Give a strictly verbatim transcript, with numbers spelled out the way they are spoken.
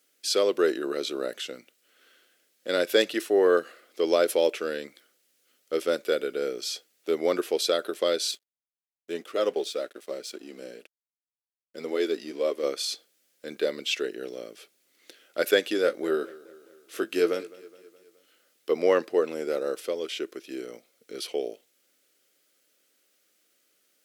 celebrate your resurrection. And I thank you for the life-altering event that it is, the wonderful sacrifice, the incredible sacrifice that you made, and the way that you love us and demonstrate your love. I thank you that we're forgiven, but more importantly, that our fellowship with you is whole.